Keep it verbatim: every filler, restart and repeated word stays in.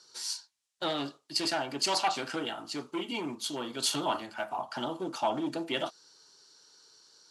呃，就像一个交叉学科一样，就不一定做一个纯软件开发，可能会考虑跟别的